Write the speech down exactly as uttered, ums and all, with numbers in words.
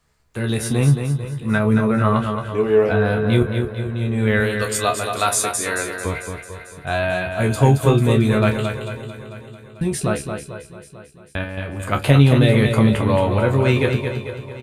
they're listening. Now we know they're not. New era. Um, new, new, new, new, new era. It looks a lot like the last six eras, but uh, I was hopeful maybe they're like, things like, uh, we've got Kenny Omega coming to Raw, whatever way you get.